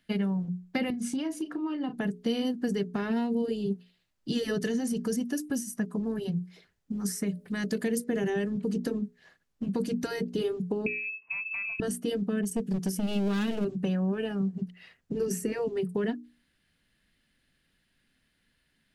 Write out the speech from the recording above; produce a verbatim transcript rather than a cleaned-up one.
Pero, pero en sí, así como en la parte pues de pago y, y de otras así cositas, pues está como bien. No sé, me va a tocar esperar a ver un poquito, un poquito de tiempo, más tiempo, a ver si de pronto sigue igual o empeora, o no sé, o mejora.